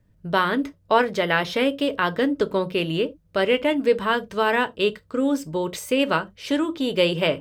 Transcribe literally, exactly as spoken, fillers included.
बांध और जलाशय के आगंतुकों के लिए पर्यटन विभाग द्वारा एक क्रूज़ बोट सेवा शुरू की गई है।